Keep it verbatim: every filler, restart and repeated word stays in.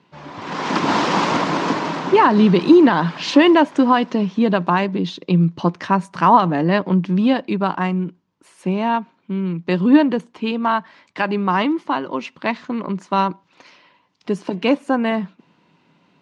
Ja, liebe Ina, schön, dass du heute hier dabei bist im Podcast Trauerwelle und wir über ein sehr hm, berührendes Thema, gerade in meinem Fall auch sprechen, und zwar das vergessene